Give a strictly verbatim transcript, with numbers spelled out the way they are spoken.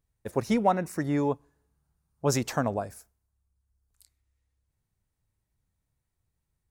if what he wanted for you was eternal life.